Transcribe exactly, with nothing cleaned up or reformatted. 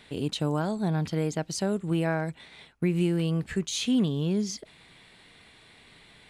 H O L, and on today's episode we are reviewing Puccini's